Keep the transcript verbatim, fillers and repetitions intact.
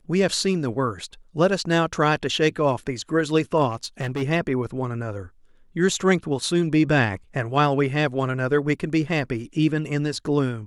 We have seen the worst. Let us now try to shake off these grisly thoughts and be happy with one another. Your strength will soon be back, and while we have one another we can be happy even in this gloom.